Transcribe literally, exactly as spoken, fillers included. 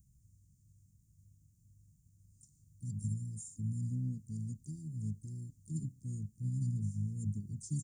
Играл в самолеты, летал, летал и упал прямо в воду. Учись